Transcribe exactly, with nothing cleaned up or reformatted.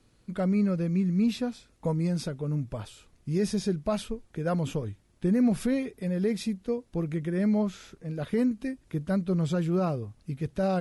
Un camino de mil millas comienza con un paso. Y ese es el paso que damos hoy. Tenemos fe en el éxito porque creemos en la gente que tanto nos ha ayudado y que está